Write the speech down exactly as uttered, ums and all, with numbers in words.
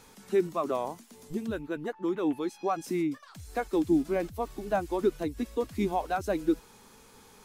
Thêm vào đó, những lần gần nhất đối đầu với Swansea, các cầu thủ Brentford cũng đang có được thành tích tốt khi họ đã giành được